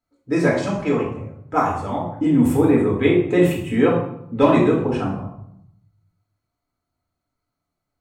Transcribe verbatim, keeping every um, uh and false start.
des actions prioritaires. Par exemple, il nous faut développer telle feature dans les deux prochains mois.